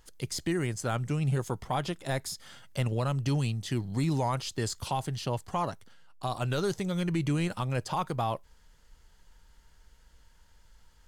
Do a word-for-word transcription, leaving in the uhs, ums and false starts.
experience that I'm doing here for Project X and what I'm doing to relaunch this coffin shelf product. Uh, another thing I'm going to be doing, I'm going to talk about